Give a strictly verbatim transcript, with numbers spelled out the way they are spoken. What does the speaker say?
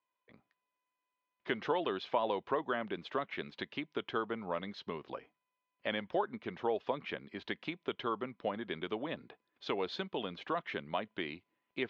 Controllers follow programmed instructions to keep the turbine running smoothly. An important control function is to keep the turbine pointed into the wind, so a simple instruction might be, if